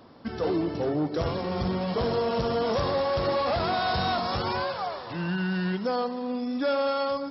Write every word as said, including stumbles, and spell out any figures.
到無感。如能讓